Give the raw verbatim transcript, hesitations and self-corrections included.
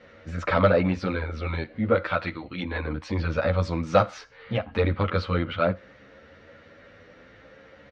das kann man eigentlich so eine, so eine Überkategorie nennen, beziehungsweise einfach so ein Satz, ja. der die Podcast-Folge beschreibt.